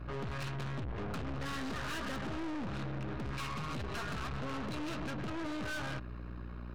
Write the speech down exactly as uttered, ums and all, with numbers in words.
అందాల ఆడపు ఎంత బాగుంది ముద్దుతుందా